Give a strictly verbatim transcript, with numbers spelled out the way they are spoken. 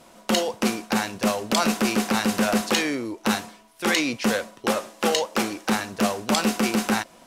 four E and a one E and a two and three triplet.